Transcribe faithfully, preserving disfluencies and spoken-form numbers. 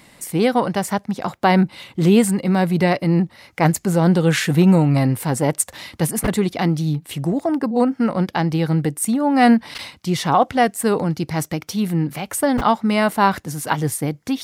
Sphäre und das hat mich auch beim Lesen immer wieder in ganz besondere Schwingungen versetzt. Das ist natürlich an die Figuren gebunden und an deren Beziehungen. Die Schauplätze und die Perspektiven wechseln auch mehrfach. Das ist alles sehr dicht